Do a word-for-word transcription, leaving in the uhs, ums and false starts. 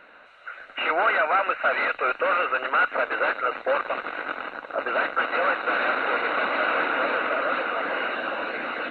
Чего я вам и советую, тоже заниматься обязательно спортом. Обязательно делать зарядку.